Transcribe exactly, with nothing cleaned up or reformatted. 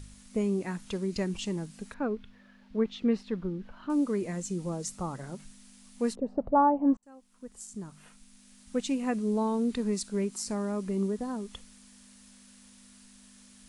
thing after redemption of the coat, which Mister Booth, hungry as he was thought of, was to supply himself with snuff, which he had long to his great sorrow been without.